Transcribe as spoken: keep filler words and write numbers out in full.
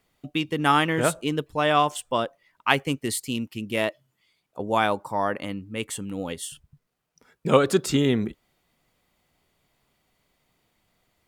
beat the Niners yeah. in the playoffs, but I think this team can get a wild card and make some noise. No, it's a team.